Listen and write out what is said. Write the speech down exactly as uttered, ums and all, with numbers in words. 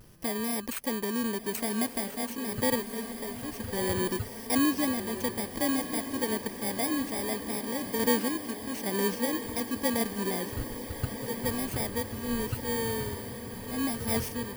Karena duk dalilin da ke sa matasa suna barin ayyukan su da wuri. Nous allons dans cette première partie de notre travail, nous allons parler des raisons qui poussent les jeunes à quitter leur village. Je commence avec vous, monsieur Nana Hassoul.